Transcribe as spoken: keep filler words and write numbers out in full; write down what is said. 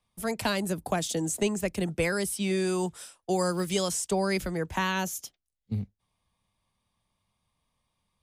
Different kinds of questions, things that can embarrass you or reveal a story from your past.